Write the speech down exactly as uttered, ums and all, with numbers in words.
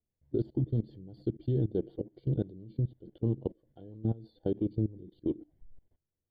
This contains a mass appear in the absorption and emission spectrum of ionized hydrogen molecule.